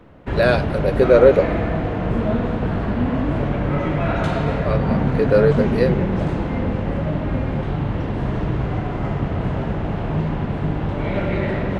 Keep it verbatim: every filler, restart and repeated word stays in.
لا انا كده رضا. اه كده رضا جامد.